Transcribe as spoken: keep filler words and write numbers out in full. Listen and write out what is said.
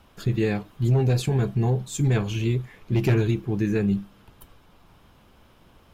rivière, l'inondation maintenant submergeait les galeries pour des années.